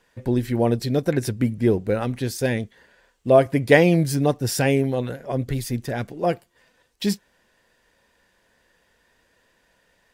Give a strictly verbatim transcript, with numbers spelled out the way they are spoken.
if you wanted to. Not that it's a big deal, but I'm just saying, like, the games are not the same on on P C to Apple. Like, just